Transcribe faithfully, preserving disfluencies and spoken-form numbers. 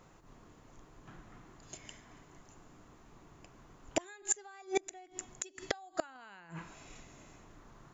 танцевальный трек тик тока